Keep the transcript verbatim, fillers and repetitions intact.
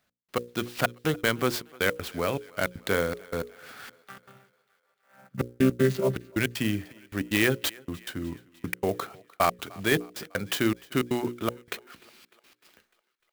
but the family members are there as well, and uh, uh, there's opportunity every year to, to, to talk about this and to, to like